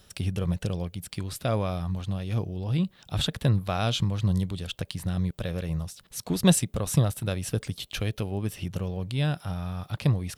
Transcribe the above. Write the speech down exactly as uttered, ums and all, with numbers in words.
hydrometeorologický ústav a možno aj jeho úlohy, avšak ten váš možno nebude až taký známy pre verejnosť. Skúsme si prosím vás teda vysvetliť, čo je to vôbec hydrológia a akému výskumu